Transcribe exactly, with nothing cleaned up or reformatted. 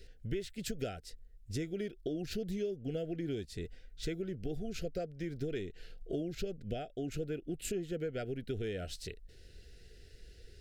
বেশ কিছু গাছ যেগুলির ঔষধীয় গুণাবলী রয়েছে সেগুলি বহু শতাব্দীর ধরে ঔষধ বা ঔষধের উৎস হিসেবে ব্যবহৃত হয়ে আসছে।